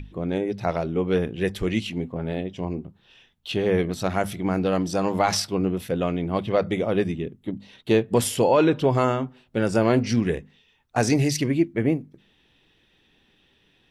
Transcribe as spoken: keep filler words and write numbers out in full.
کنه، یه تقلب رتوریک میکنه، چون که مثلا حرفی که من دارم میزنم وصل کنه به فلان اینها که بعد بگه آره دیگه، که با سوال تو هم به نظر من جوره، از این حیث که بگی ببین